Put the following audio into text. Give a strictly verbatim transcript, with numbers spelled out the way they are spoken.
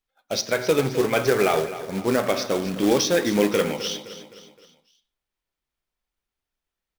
Es tracta d'un formatge blau, amb una pasta untuosa i molt cremós.